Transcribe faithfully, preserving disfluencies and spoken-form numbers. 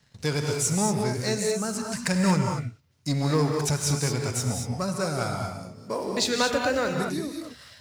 סותר את עצמו, ומה זה תקנון, אם הוא לא קצת סותר את עצמו? מה זה... בשביל מה תקנון? בדיוק.